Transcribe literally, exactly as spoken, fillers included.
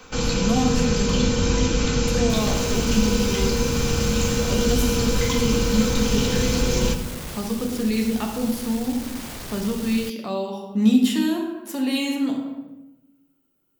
Versuche zu lesen, ab und zu versuche ich auch Nietzsche zu lesen